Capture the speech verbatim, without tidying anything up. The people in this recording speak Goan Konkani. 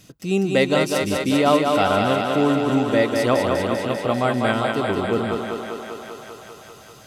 तीन बॅगां sleepy owl caramel cold brew bags ह्या ऑर्डरींतलें प्रमाण मेळ्ळां तें बरोबर ना.